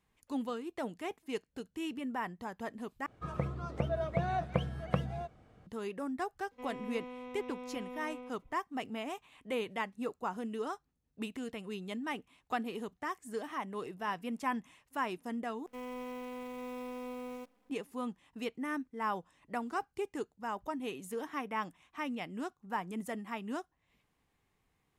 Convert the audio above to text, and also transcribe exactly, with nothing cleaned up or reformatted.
cùng với tổng kết việc thực thi biên bản thỏa thuận hợp tác. Thời đôn đốc các quận huyện tiếp tục triển khai hợp tác mạnh mẽ để đạt hiệu quả hơn nữa. Bí thư Thành ủy nhấn mạnh quan hệ hợp tác giữa Hà Nội và Viêng Chăn phải phấn đấu địa phương Việt Nam, Lào đóng góp thiết thực vào quan hệ giữa hai đảng, hai nhà nước và nhân dân hai nước.